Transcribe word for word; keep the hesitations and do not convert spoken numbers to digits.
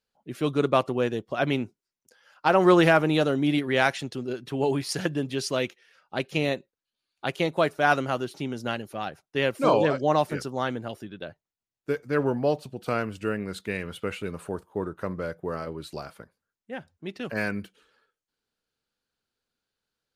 You feel good about the way they play. I mean, I don't really have any other immediate reaction to the to what we said than just like I can't I can't quite fathom how this team is nine and five. They have no, they have one I, offensive yeah. lineman healthy today. There, there were multiple times during this game, especially in the fourth quarter comeback, where I was laughing. Yeah, me too. And